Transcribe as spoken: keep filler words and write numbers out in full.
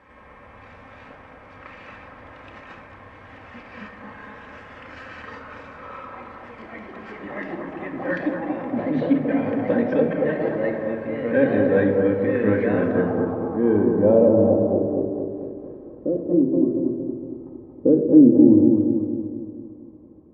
Thanks. That is a fucking crush right there. Good God Almighty. Thirteen corners. Thirteen corners.